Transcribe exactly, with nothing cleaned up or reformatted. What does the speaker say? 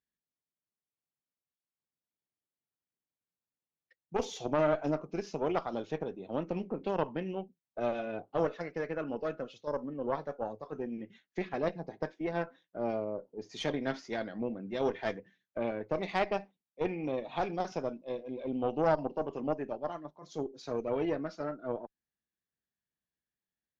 بص، هو انا أنا كنت لسه بقول لك على الفكره دي. هو انت ممكن تهرب منه. آه، اول حاجه كده كده الموضوع انت مش هتهرب منه لوحدك، واعتقد ان في حالات هتحتاج فيها آه، استشاري نفسي يعني. عموما دي اول حاجه. آه، تاني حاجه، ان هل مثلا آه، الموضوع مرتبط، الماضي ده عباره عن افكار سو- سوداويه مثلا، او